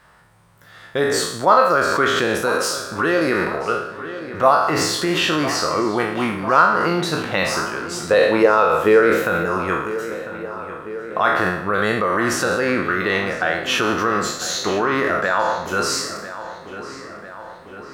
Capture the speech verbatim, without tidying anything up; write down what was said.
It's one of those questions that's really important, but especially so when we run into passages that we are very familiar with. I can remember recently reading a children's story about this